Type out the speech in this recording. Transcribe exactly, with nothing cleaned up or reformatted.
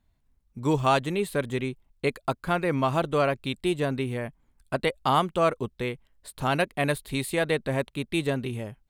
ਗੁਹਾਜਨੀ surgery ਇੱਕ ਅੱਖਾਂ ਦੇ ਮਾਹਰ ਦੁਆਰਾ ਕੀਤੀ ਜਾਂਦੀ ਹੈ ਅਤੇ ਆਮ ਤੌਰ ਉੱਤੇ ਸਥਾਨਕ ਐਨਸਥੀਸੀਆ ਦੇ ਤਹਿਤ ਕੀਤੀ ਜਾਂਦੀ ਹੈ।